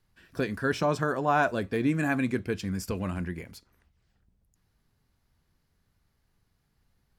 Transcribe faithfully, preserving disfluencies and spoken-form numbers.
Clayton Kershaw's hurt a lot. Like, they didn't even have any good pitching. They still won one hundred games.